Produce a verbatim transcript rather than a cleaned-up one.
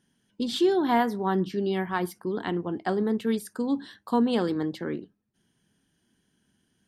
Ishio has one junior high school and one elementary school, Komi Elementary.